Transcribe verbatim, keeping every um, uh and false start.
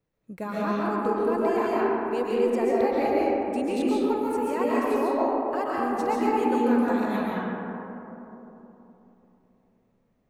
ᱜᱟᱦᱟᱠ ᱠᱚ ᱫᱳᱠᱟᱱ ᱨᱮᱭᱟᱜ ᱨᱮᱯᱷᱨᱤᱡᱟᱨᱮᱴᱚᱨ ᱨᱮ ᱡᱤᱱᱤᱥ ᱠᱚ ᱠᱷᱚᱱ ᱥᱮᱭᱟ ᱜᱮ ᱥᱚ ᱟᱨ ᱚᱸᱡᱽᱨᱟ ᱜᱮ ᱧᱮᱞᱚᱜ ᱠᱟᱱ ᱛᱟᱦᱮᱸᱜᱼᱟ ᱾